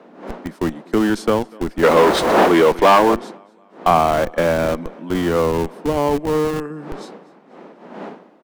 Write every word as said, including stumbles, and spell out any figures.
Before You Kill Yourself with your host, Leo Flowers. I am Leo Flowers.